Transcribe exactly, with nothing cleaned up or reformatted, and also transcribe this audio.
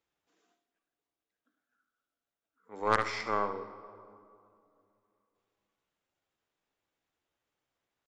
варшава